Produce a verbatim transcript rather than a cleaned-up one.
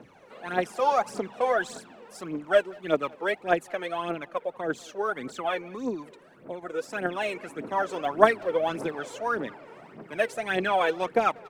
and I saw some cars, some red, you know, the brake lights coming on and a couple cars swerving. So I moved over to the center lane because the cars on the right were the ones that were swerving. The next thing I know, I look up